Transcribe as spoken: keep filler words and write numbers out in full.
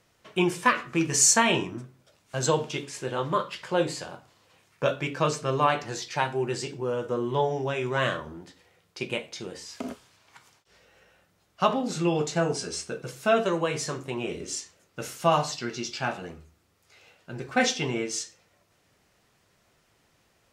in fact be the same as objects that are much closer, but because the light has travelled, as it were, the long way round to get to us. Hubble's law tells us that the further away something is, the faster it is travelling. And the question is,